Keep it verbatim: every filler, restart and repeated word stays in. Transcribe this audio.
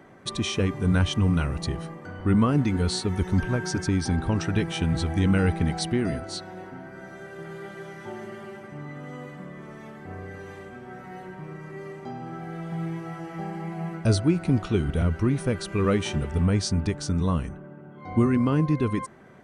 to shape the national narrative, reminding us of the complexities and contradictions of the American experience. As we conclude our brief exploration of the Mason-Dixon line, we're reminded of its